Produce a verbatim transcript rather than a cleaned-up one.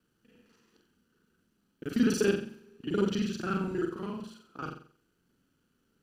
If you'd have said, you know, Jesus died on your cross, I,